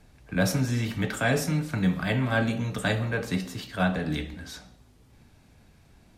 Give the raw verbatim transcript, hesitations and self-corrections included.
Lassen Sie sich mitreißen von dem einmaligen dreihundertsechzig Grad Erlebnis.